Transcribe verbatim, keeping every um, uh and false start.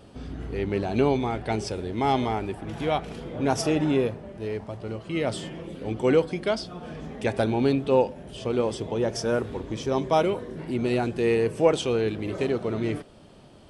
Eh, melanoma, cáncer de mama, en definitiva, una serie de patologías oncológicas que hasta el momento solo se podía acceder por juicio de amparo y mediante esfuerzo del Ministerio de Economía y